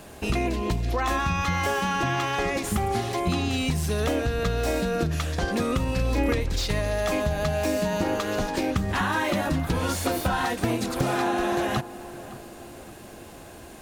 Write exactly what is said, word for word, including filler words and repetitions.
In Christ is a new creature. I am crucified with Christ.